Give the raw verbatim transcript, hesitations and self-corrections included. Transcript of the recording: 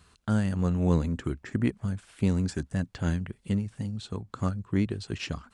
I am unwilling to attribute my feelings at that time to anything so concrete as a shock.